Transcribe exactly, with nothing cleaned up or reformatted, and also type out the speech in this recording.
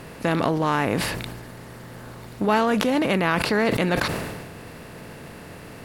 them alive. While again inaccurate in the